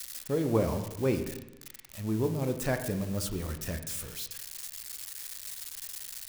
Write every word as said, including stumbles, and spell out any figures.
Very well, wait, and we will not attack them unless we are attacked first.